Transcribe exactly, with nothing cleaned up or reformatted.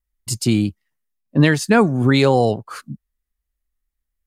entity, and there's no real